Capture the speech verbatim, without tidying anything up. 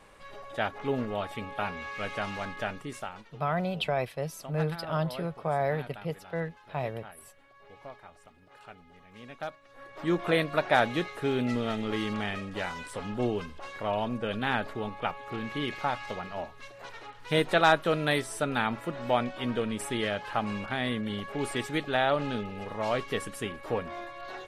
จากกรุงวอชิงตันประจำวันจันทร์ที่สาม Barney Dreyfuss moved on to acquire the Pittsburgh Pirates หัวข้อข่าวสำคัญอย่างนี้นะครับยูเครนประกาศยึดคืนเมืองลีแมนอย่างสมบูรณ์พร้อมเดินหน้าทวงกลับพื้นที่ภาคตะวันออกเหตุจลาจลในสนามฟุตบอลอินโดนีเซียทำให้มีผู้เสียชีวิตแล้วหนึ่งร้อยเจ็ดสิบสี่คน